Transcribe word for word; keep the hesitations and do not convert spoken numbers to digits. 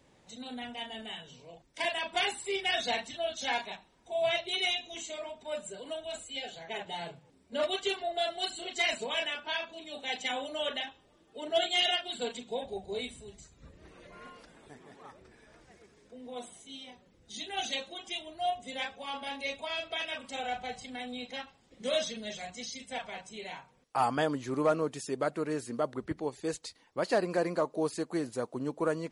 ndinonangana nazvo. Kana pasina zvatinotsvaka, kowadirei kushoropodza, unongosiya zvakadaro. Nokuti mumwe musi uchazowana pakunyuka chaunoda, unonyara kuzoti gogogoi futi. Kungosiya. Zvino zvekuti unobvira kuamba ngekuambana kutaura pachimanyika, ndo zvimwe zvatisvitsa patira. Amai mujuru vanoti sebato reZimbabwe People First vacharinga-ringa kose kuedza kunyukura nyika